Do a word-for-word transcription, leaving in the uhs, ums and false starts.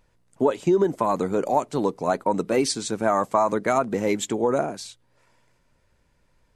what human fatherhood ought to look like on the basis of how our Father God behaves toward us.